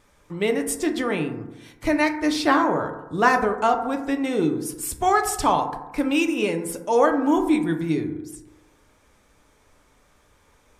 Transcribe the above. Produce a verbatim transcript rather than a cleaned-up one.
Minutes to Dream. Connect the shower, lather up with the news, sports talk, comedians, or movie reviews.